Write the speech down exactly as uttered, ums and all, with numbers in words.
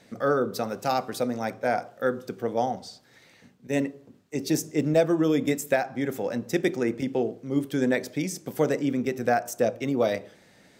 herbs on the top or something like that, herbs de Provence, then it just, it never really gets that beautiful. And typically people move to the next piece before they even get to that step anyway.